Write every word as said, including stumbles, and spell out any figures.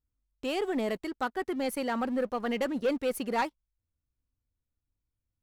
தேர்வு நேரத்தில் பக்கத்து மேசையில் அமர்ந்திருப்பவனிடம் ஏன் பேசுகிறாய்?